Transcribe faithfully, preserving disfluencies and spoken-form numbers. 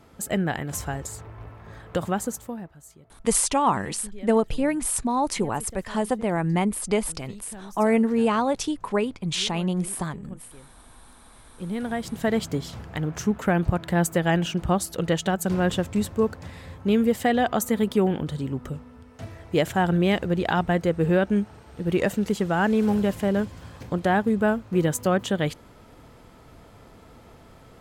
Das Ende eines Falls. Doch was ist vorher passiert? The stars, though appearing small to us because of their immense distance, are in reality great and shining suns. In Hinreichend verdächtig, einem True-Crime-Podcast der Rheinischen Post und der Staatsanwaltschaft Duisburg, nehmen wir Fälle aus der Region unter die Lupe. Wir erfahren mehr über die Arbeit der Behörden, über die öffentliche Wahrnehmung der Fälle und darüber, wie das deutsche Recht